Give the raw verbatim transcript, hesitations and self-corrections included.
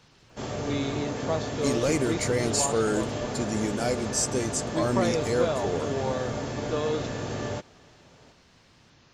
He later transferred to the United States Army Air Corps.